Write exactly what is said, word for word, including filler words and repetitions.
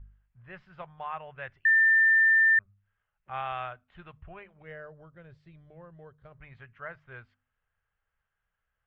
this is a model that's uh, to the point where we're going to see more and more companies address this.